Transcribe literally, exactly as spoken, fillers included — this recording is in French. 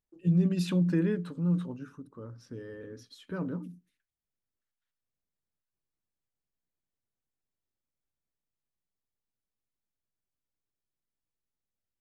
Une émission télé tournée autour du foot, quoi. C'est c'est super bien.